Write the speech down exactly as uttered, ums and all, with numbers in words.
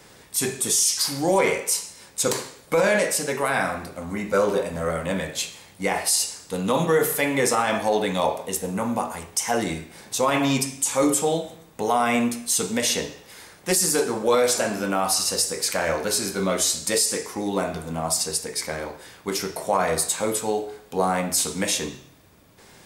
to destroy it, to burn it to the ground and rebuild it in their own image. Yes, the number of fingers I am holding up is the number I tell you. So I need total blind submission. This is at the worst end of the narcissistic scale. This is the most sadistic, cruel end of the narcissistic scale, which requires total blind submission.